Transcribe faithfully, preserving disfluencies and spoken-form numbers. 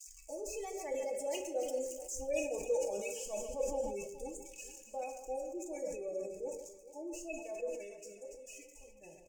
অনুশীলন চালিকা যায় তোমাকে ছুঁয়ের মতো অনেক সম্ভাব্য মৃত্যু বা পঙ্গু করে দেওয়ার মতো কৌশল ব্যবহারের জন্য প্রশিক্ষণ দেয়।